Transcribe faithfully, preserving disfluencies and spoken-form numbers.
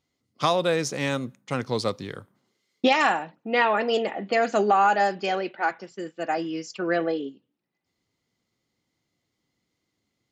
holidays and trying to close out the year. Yeah, no, I mean, there's a lot of daily practices that I use to really